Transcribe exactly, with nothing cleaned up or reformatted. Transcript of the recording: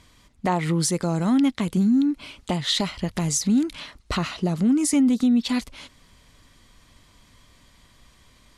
در روزگاران قدیم در شهر قزوین پهلوانی زندگی می‌کرد